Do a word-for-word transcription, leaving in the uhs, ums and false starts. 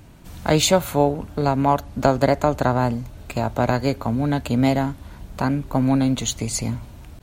Això fou la mort del dret al treball, que aparegué com una quimera tant com una injustícia.